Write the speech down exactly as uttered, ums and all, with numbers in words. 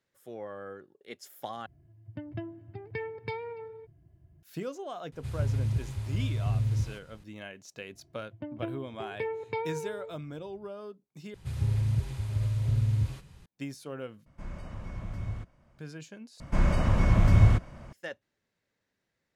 for it's fine. Feels a lot like the president is the officer of the United States, but but who am I? Is there a middle road here? These sort of positions? That